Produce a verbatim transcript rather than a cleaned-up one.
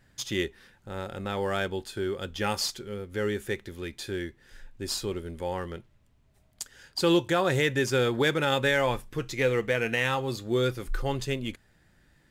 last year, uh, and they were able to adjust uh, very effectively to this sort of environment. So look, go ahead. There's a webinar there. I've put together about an hour's worth of content. You